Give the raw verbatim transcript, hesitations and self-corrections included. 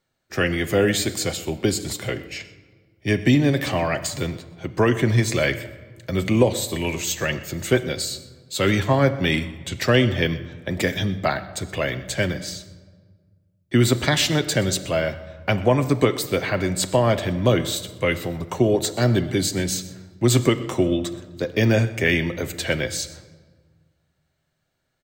training a very successful business coach. He had been in a car accident, had broken his leg, and had lost a lot of strength and fitness, so he hired me to train him and get him back to playing tennis. He was a passionate tennis player, and one of the books that had inspired him most, both on the court and in business, was a book called The Inner Game of Tennis